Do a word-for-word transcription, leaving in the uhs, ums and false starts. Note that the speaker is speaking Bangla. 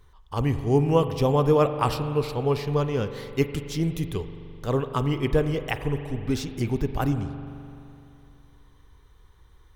আমি হোমওয়ার্ক জমা দেওয়ার আসন্ন সময়সীমা নিয়ে একটু চিন্তিত কারণ আমি এটা নিয়ে এখনো খুব বেশি এগোতে পারিনি।